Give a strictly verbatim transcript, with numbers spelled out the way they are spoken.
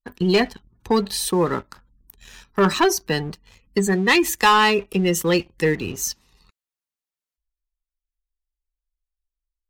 лет под сорок. Her husband is a nice guy in his late thirties.